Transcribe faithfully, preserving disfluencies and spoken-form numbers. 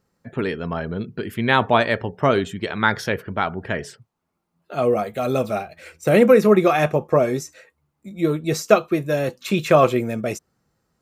separately at the moment, but if you now buy AirPod Pros, you get a MagSafe compatible case. Oh, right. I love that. So anybody who's already got AirPod Pros, you're, you're stuck with uh, Qi charging them, basically.